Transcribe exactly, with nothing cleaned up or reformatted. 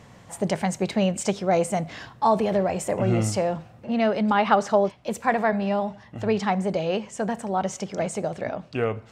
It's the difference between sticky rice and all the other rice that we're mm-hmm. used to. You know, in my household, it's part of our meal three mm-hmm. times a day, so that's a lot of sticky rice to go through. Yeah.